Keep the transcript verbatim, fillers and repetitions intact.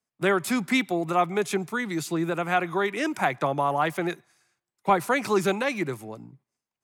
There are two people that I've mentioned previously that have had a great impact on my life, and it, quite frankly, is a negative one.